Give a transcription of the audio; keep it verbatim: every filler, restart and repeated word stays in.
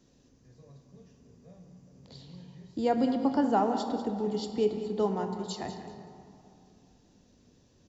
Я бы не показала, что ты будешь перец дома отвечать.